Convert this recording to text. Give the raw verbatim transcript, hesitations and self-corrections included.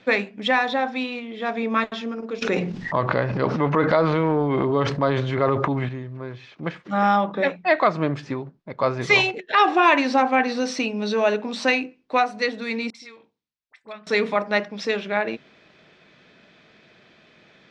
joguei. Já, já, vi, já vi imagens, mas nunca joguei. Ok. Eu, eu por acaso, eu, eu gosto mais de jogar o P U B G, mas, mas ah, okay. é, é quase o mesmo estilo. É quase igual. Sim, há vários, há vários assim, mas eu olha, comecei quase desde o início, quando saiu o Fortnite, comecei a jogar e